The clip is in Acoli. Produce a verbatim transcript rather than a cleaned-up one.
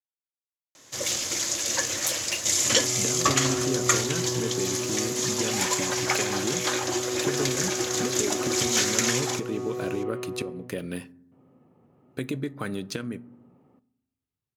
Dako ma tye akanya me bedo ki jami pii kengi ki bene me bedo ki jami ma nongo kiribo ariba ki jo mukene pe gibi kwanyo jami